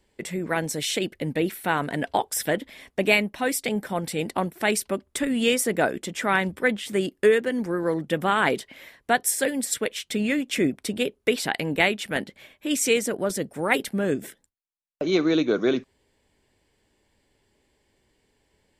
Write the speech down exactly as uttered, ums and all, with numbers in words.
who runs a sheep and beef farm in Oxford, began posting content on Facebook two years ago to try and bridge the urban-rural divide, but soon switched to YouTube to get better engagement. He says it was a great move. Yeah, really good, really